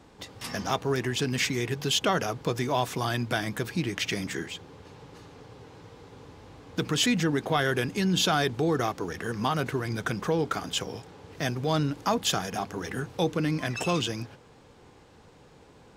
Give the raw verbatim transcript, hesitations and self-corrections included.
and operators initiated the startup of the offline bank of heat exchangers. The procedure required an inside board operator monitoring the control console and one outside operator opening and closing